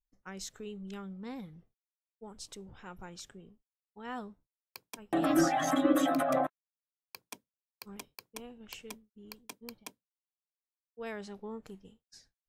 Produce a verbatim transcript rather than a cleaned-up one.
ice cream young man wants to have ice cream. Well, I guess my there should be good. Where is a Wonky Dings?